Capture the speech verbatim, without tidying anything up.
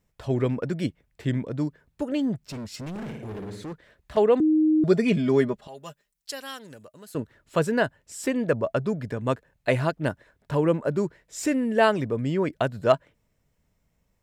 ꯊꯧꯔꯝ ꯑꯗꯨꯒꯤ ꯊꯤꯝ ꯑꯗꯨ ꯄꯨꯛꯅꯤꯡ ꯆꯤꯡꯁꯤꯟꯅꯤꯡꯉꯥꯏ ꯑꯣꯏꯔꯕꯁꯨ ꯊꯧꯔꯝ ꯍꯧꯕꯗꯒꯤ ꯂꯣꯏꯕ ꯐꯥꯎꯕ ꯆꯔꯥꯡꯅꯕ ꯑꯃꯁꯨꯡ ꯐꯖꯅ ꯁꯤꯟꯗꯕ ꯑꯗꯨꯒꯤꯗꯃꯛ ꯑꯩꯍꯥꯛꯅ ꯊꯧꯔꯝ ꯑꯗꯨ ꯁꯤꯟ-ꯂꯥꯡꯂꯤꯕ ꯃꯤꯑꯣꯏ ꯑꯗꯨꯗ